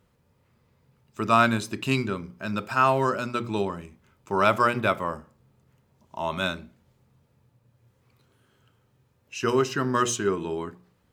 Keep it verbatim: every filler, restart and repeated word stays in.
For thine is the kingdom, and the power, and the glory, forever and ever. Amen. Show us your mercy, O Lord.